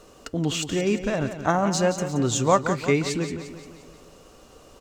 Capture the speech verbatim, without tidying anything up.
het onderstrepen en het aanzetten van de zwakke geestelijke